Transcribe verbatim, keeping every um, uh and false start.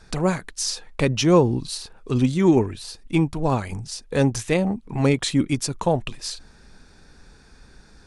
attracts, cajoles, lures, entwines, and then makes you its accomplice.